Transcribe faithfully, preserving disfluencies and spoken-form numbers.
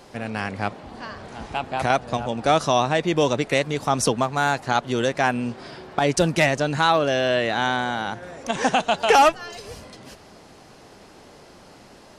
เป็นนานๆครับครับครับของผมก็ขอให้พี่โบกับพี่เกรซมีความสุขมากๆครับอยู่ด้วยกันไปจนแก่จนเฒ่าเลยอ่าครับ